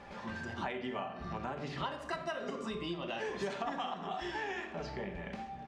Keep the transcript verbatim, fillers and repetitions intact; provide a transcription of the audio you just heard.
入りはもう何でしょう。あれ使ったら嘘ついていいまである。確かにね。